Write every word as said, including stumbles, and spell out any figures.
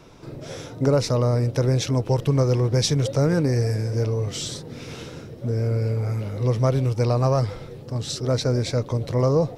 Gracias a la intervención oportuna de los vecinos también y de los, de los marinos de la naval. Entonces, gracias a Dios se ha controlado.